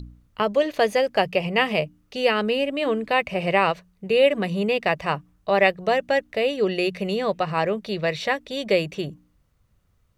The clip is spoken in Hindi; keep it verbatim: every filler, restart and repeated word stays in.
अबुल फ़ज़ल का कहना है कि आमेर में उनका ठहराव डेढ़ महीने का था और अकबर पर कई उल्लेखनीय उपहारों की वर्षा की गई थी।